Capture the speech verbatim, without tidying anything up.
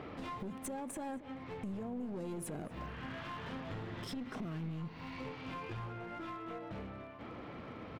With Delta, the only way is up. Keep climbing.